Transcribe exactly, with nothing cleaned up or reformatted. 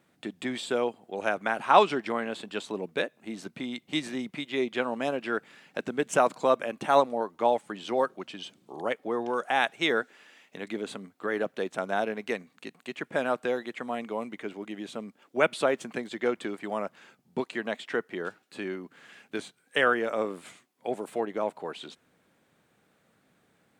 to do so. We'll have Matt Hauser join us in just a little bit. He's the P, he's the P G A General Manager at the Mid-South Club and Talamore Golf Resort, which is right where we're at here. And he'll give us some great updates on that. And again, get get your pen out there, get your mind going, because we'll give you some websites and things to go to if you want to book your next trip here to this area of over forty golf courses.